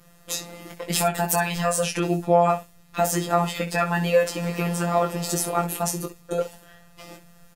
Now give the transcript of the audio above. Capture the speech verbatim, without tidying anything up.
Ich wollte gerade sagen, ich hasse Styropor. Hasse ich auch. Ich krieg da immer negative Gänsehaut, wenn ich das so anfasse. So, äh.